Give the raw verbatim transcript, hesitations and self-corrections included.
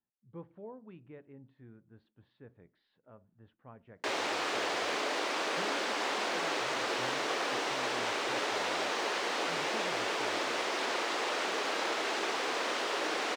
Before we get into the specifics of this project that you've been talking about, can we just talk about how big the Chinese people are and the bigger the Saudis?